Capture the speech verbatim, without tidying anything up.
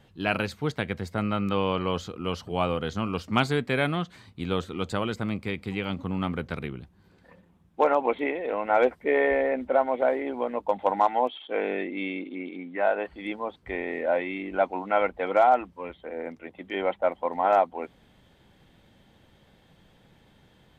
la respuesta que te están dando los, los jugadores, ¿no? Los más veteranos y los, los chavales también que, que llegan con un hambre terrible. Bueno, pues sí, una vez que entramos ahí, bueno, conformamos eh, y, y ya decidimos que ahí la columna vertebral, pues eh, en principio iba a estar formada, pues